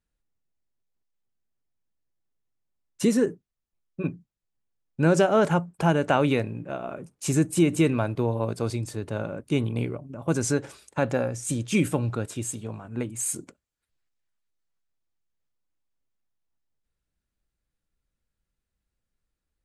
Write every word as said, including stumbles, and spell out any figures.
其实，嗯，哪吒二他他的导演呃，其实借鉴蛮多周星驰的电影内容的，或者是他的喜剧风格其实有蛮类似的。